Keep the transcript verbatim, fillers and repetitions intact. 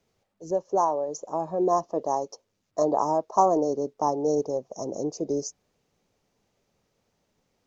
The flowers are hermaphrodite and are pollinated by native and introduced